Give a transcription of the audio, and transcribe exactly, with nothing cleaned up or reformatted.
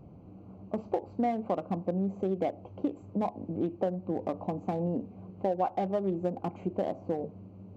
A spokesman for the company said that tickets not returned to a consignee for whatever reason are treated as sold.